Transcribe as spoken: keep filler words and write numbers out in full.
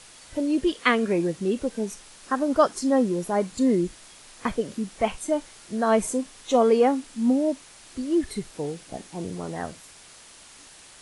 Can you be angry with me because, having got to know you as I do, I think you better, nicer, jollier, more beautiful than anyone else?